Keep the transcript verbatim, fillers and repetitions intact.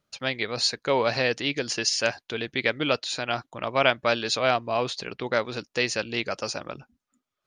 mängivasse Go Ahead Eaglesisse tuli pigem üllatusena, kuna varem pallis Ojamaa Austria tugevuselt teisel liigatasemel.